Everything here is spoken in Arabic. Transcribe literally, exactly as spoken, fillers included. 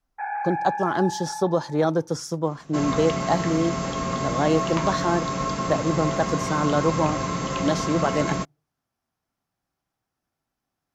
كنت أطلع أمشي الصبح، رياضة الصبح من بيت أهلي لغاية البحر تقريباً تاخد ساعة إلا ربع مشي، وبعدين